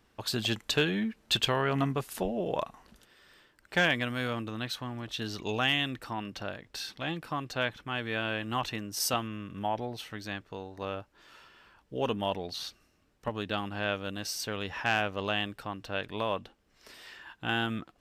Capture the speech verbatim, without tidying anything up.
Oxygen two, tutorial number four. Okay, I'm going to move on to the next one, which is land contact. Land contact may be uh, not in some models, for example, uh, water models probably don't have a necessarily have a land contact L O D. Um,